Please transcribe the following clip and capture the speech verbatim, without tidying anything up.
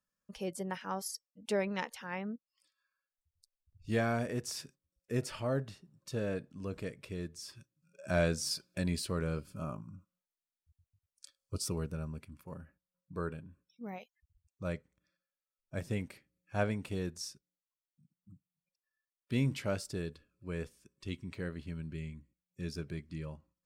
kids in the house during that time? Yeah, it's it's hard to look at kids as any sort of um, what's the word that I'm looking for? Burden. Right. Like, I think having kids, being trusted with taking care of a human being is a big deal.